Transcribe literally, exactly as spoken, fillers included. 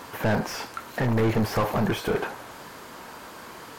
fence and made himself understood.